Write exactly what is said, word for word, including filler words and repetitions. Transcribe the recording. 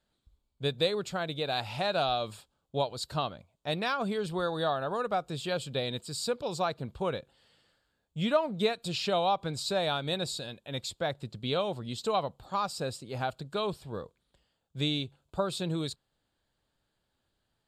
that they were trying to get ahead of what was coming. And now here's where we are. And I wrote about this yesterday, and it's as simple as I can put it. You don't get to show up and say, I'm innocent, and expect it to be over. You still have a process that you have to go through. The person who is